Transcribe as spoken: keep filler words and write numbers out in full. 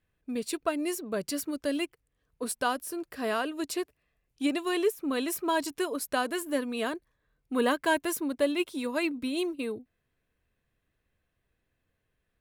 مےٚ چھ پننس بچس متعلق استاد سنٛد خیال وٕچھتھ ینہٕ وٲلس مٲلس ماجہ تہٕ استادس درمیان ملاقاتس متعلق یۄہے بیم ہیُو۔